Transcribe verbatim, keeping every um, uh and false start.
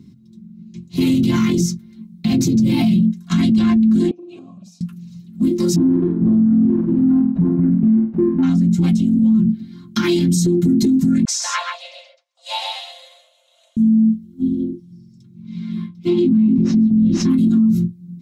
Hey guys, and today I got good news. Windows twenty twenty-one. I am super duper excited. Yay! Anyway, this is me signing off.